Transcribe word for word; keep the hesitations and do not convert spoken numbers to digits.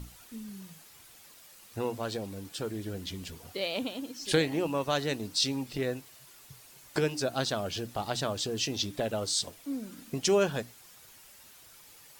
嗯，有没有发现我们策略就很清楚了？对。所以你有没有发现，你今天跟着阿翔老师，把阿翔老师的讯息带到手，嗯，你就会很